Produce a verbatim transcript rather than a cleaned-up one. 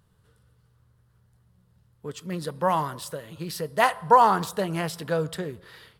which means a bronze thing. He said, that bronze thing has to go too.